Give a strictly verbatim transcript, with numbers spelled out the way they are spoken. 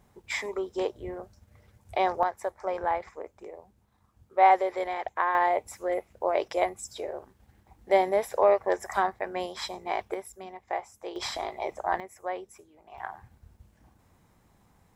who truly get you and want to play life with you, rather than at odds with or against you, then this oracle is a confirmation that this manifestation is on its way to you now.